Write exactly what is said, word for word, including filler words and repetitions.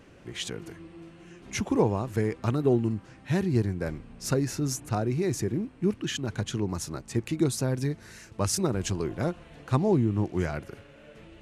Çukurova ve Anadolu'nun her yerinden sayısız tarihi eserin yurt dışına kaçırılmasına tepki gösterdi, basın aracılığıyla kamuoyunu uyardı.